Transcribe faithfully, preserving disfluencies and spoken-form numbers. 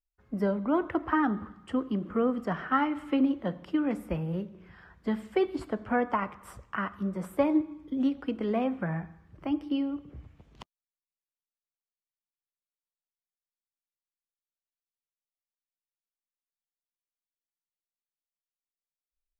the rotor pump to improve the high filling accuracy. The finished products are in the same liquid level. Thank you.